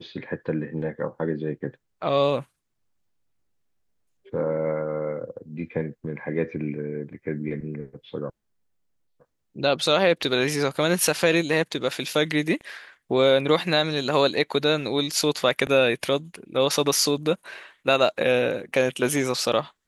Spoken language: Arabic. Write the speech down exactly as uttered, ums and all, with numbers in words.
نفس الحتة اللي هناك أو حاجة زي كده. اه. فدي كانت من الحاجات اللي اللي كانت جميلة بصراحة. لا بصراحة هي بتبقى لذيذة، وكمان السفاري اللي هي بتبقى في الفجر دي، ونروح نعمل اللي هو الإيكو ده، نقول صوت بعد كده يترد، اللي هو صدى الصوت ده. لا لا، آه، كانت لذيذة بصراحة.